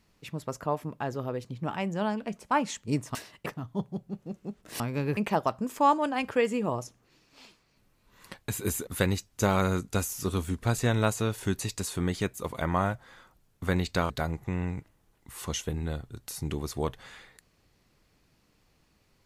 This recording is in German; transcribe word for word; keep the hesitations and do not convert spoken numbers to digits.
ich muss was kaufen, also habe ich nicht nur ein, sondern gleich zwei Spielzeuge gekauft. In Karottenform und ein Crazy Horse. Es ist, wenn ich da das Revue passieren lasse, fühlt sich das für mich jetzt auf einmal, wenn ich da Gedanken verschwinde, das ist ein doofes Wort,